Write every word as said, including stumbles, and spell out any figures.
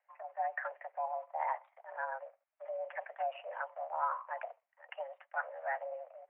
feel very comfortable that um, the interpretation of the law against Department of Revenue is